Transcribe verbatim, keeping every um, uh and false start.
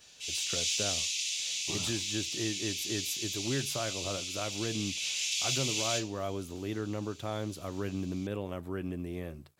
It's stretched out. Wow. It just, just it, it's it's it's a weird cycle. Because I've ridden, I've done the ride where I was the leader a number of times. I've ridden in the middle and I've ridden in the end.